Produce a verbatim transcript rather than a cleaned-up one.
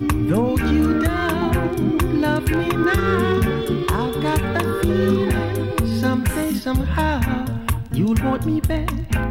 Though you don't love me now, I've got the feeling someday, somehow, you'll want me back.